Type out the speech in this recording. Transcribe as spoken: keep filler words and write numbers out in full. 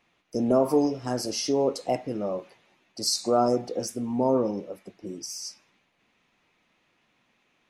The novel has a short epilogue, described as the moral of the piece.